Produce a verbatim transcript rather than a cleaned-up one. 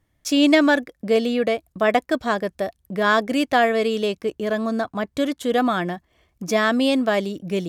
ചീനമർഗ് ഗലിയുടെ വടക്ക് ഭാഗത്ത് ഗാഗ്രി താഴ്വരയിലേക്ക് ഇറങ്ങുന്ന മറ്റൊരു ചുരമാണ് ജാമിയൻവാലി ഗലി.